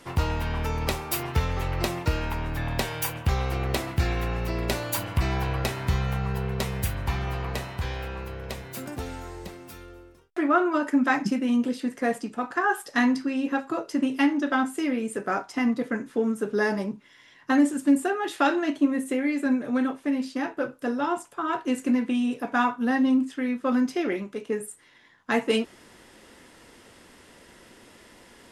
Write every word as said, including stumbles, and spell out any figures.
Everyone, welcome back to the English with Kirsty podcast, and we have got to the end of our series about ten different forms of learning, and this has been so much fun making this series, and we're not finished yet, but the last part is going to be about learning through volunteering, because I think